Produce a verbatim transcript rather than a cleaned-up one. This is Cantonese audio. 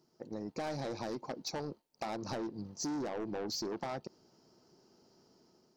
離街係喺葵涌，但係唔知有冇小巴嘅。